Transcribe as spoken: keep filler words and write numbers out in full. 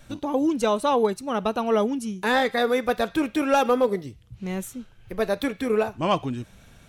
Tuto aonjy aho sawa tsy mona batang ola aonjy. Eh kaya mau ibata tur-tur lah mama kunji. Merci. Ibata tur-tur lah. Mama kunji.